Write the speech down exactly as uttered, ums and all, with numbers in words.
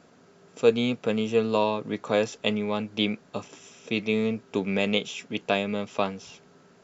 Indonesian law requires anyone deemed A fiduciary to manage retirement funds